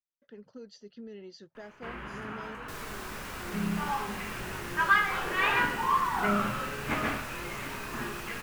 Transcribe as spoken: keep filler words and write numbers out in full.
includes the communities of Bethel, Mermaid,